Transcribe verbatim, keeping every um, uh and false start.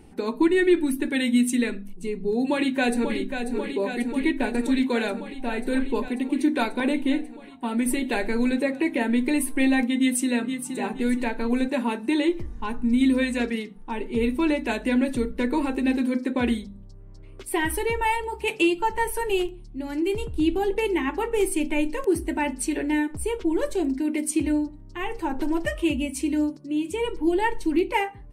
তখনই আমি বুঝতে পেরে গিয়েছিলাম যে বৌমারই কাজ হবে পকেট থেকে টাকা চুরি করা। তাই তোর পকেটে কিছু টাকা রেখে আমি সেই টাকাগুলোতে একটা কেমিক্যাল স্প্রে লাগিয়ে দিয়েছিলাম, যাতে ওই টাকাগুলোতে হাত দিলেই হাত নীল হয়ে যাবে, আর এর ফলে তাতে আমরা চোরটাকেও হাতে নাতে ধরতে পারি। শাশুড়ি মায়ের মুখে এই কথা শুনে নন্দিনী কি বলবে না বলবে সেটাই তো বুঝতে পারছিল না। সে পুরো চমকে উঠেছিল আর থতমত খেয়ে গেছিল। নিজের ভুল আর চুরিটা